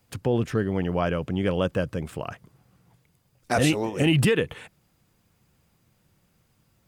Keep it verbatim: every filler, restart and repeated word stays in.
to pull the trigger when you're wide open. You got to let that thing fly. Absolutely. And he, and he did it.